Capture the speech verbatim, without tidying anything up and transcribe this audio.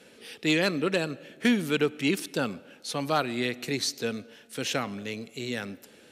Det är ju ändå den huvuduppgiften som varje kristen församling egentligen